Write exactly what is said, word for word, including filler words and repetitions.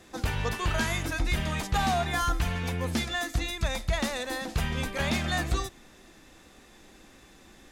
Con tus raíces y tu historia, imposible si me quieren, increíble su...